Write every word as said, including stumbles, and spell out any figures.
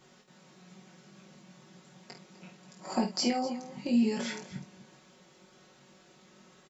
хотел йир